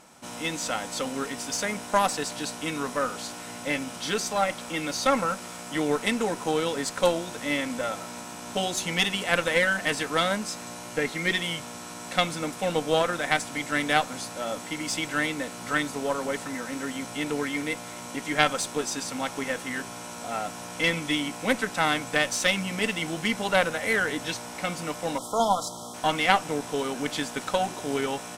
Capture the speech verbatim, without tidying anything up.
inside. So we're, it's the same process, just in reverse. And just like in the summer, your indoor coil is cold and uh, pulls humidity out of the air as it runs. The humidity comes in the form of water that has to be drained out. There's a P V C drain that drains the water away from your indoor, indoor unit if you have a split system like we have here. Uh, in the wintertime, that same humidity will be pulled out of the air. It just comes in the form of frost on the outdoor coil, which is the cold coil